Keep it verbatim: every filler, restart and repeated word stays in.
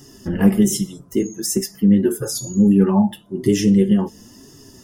L'agressivité peut s'exprimer de façon non violente ou dégénérer en